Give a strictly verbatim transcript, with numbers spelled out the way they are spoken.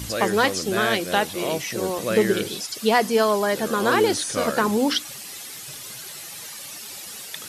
распознать на этапе еще до беременности. Я делала этот анализ, потому что